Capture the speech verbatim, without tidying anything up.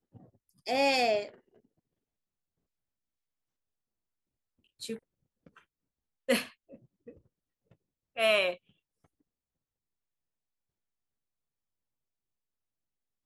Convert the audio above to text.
É, tipo, é,